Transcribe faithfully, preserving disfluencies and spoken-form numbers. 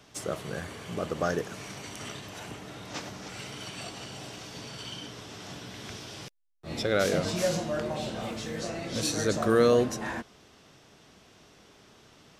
Stuff in there. I'm about to bite it. Check it out, yo. This is a grilled